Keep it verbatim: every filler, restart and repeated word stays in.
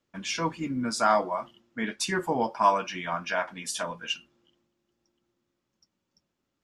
and Shohei Nozawa made a tearful apology on Japanese television.